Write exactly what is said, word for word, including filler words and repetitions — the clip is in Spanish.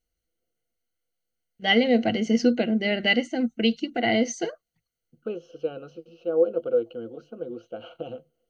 Dale, me parece súper. ¿De verdad eres tan friki para esto? Pues, o sea, no sé si sea bueno, pero de que me gusta, me gusta.